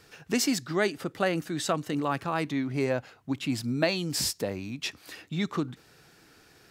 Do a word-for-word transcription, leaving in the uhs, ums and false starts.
This is great for playing through something like I do here, which is main stage. You could